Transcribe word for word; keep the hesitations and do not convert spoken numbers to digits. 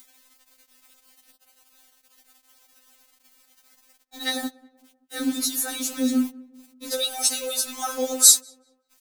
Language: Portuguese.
É, é muito diferente mesmo. E também gostei muito do Marvelous.